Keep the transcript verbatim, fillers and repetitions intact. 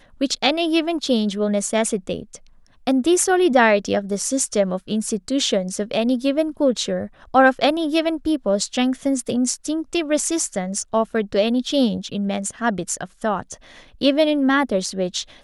which any given change will necessitate. And this solidarity of the system of institutions of any given culture or of any given people strengthens the instinctive resistance offered to any change in men's habits of thought, even in matters which,